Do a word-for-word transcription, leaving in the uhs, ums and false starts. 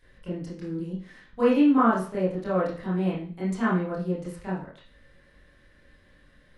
to Goody, waiting modestly at the door to come in and tell me what he had discovered.